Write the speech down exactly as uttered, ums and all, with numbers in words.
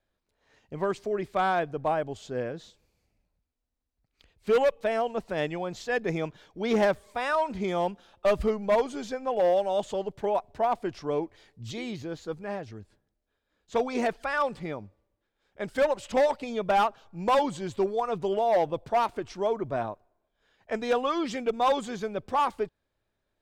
In verse forty-five, the Bible says, Philip found Nathanael and said to him, "We have found him of whom Moses in the law and also the prophets wrote, Jesus of Nazareth." So we have found him. And Philip's talking about Moses, the one of the law, the prophets wrote about. And the allusion to Moses and the prophets